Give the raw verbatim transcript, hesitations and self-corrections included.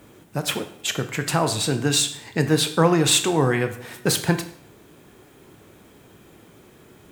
That's what Scripture tells us in this, in this earliest story of this Pente-